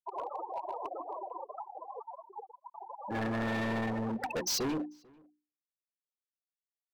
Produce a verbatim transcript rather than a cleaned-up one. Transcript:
And let's see.